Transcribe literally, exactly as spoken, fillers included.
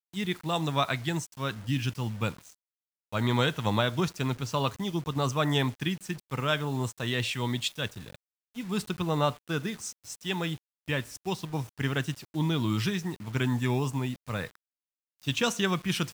и рекламного агентства Digital Bands. Помимо этого, моя гостья написала книгу под названием «тридцать правил настоящего мечтателя» и выступила на TEDx с темой «пять способов превратить унылую жизнь в грандиозный проект». Сейчас Ева пишет